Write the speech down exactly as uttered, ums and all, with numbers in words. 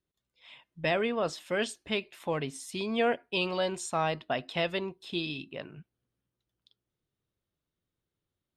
Barry was first picked for the senior England side by Kevin Keegan.